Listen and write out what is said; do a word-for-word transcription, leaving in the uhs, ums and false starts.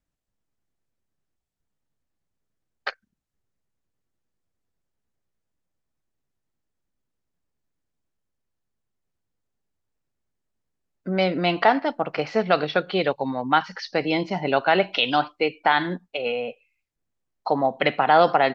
Me, me encanta porque eso es lo que yo quiero, como más experiencias de locales que no esté tan eh, como preparado para el